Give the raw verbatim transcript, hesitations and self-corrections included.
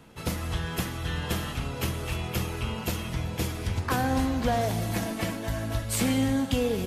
I'm glad to get